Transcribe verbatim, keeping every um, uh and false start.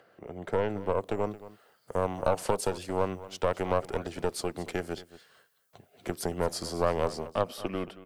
in Köln bei Octagon. Ähm, auch vorzeitig gewonnen, stark gemacht, endlich wieder zurück im Käfig. Gibt's nicht mehr zu sagen. Also absolut.